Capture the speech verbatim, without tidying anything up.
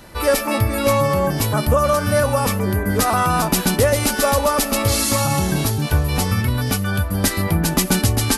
Kefukilo Nakorone wakunjwa Yeika wakunjwa